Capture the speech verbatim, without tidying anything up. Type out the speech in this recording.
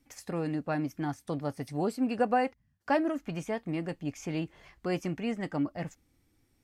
встроенную память на сто двадцать восемь гигабайт, камеру в пятьдесят мегапикселей. По этим признакам эр эф